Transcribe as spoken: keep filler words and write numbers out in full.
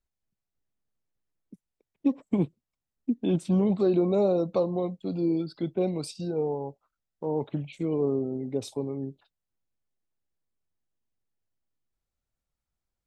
Et sinon, toi, Ilona, euh, parle-moi un peu de ce que t'aimes aussi en, en culture euh, gastronomique.